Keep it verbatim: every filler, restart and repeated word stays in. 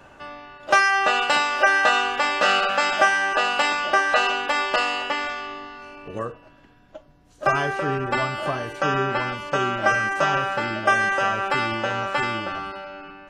Or five three one five three one three one five three one five three one three one.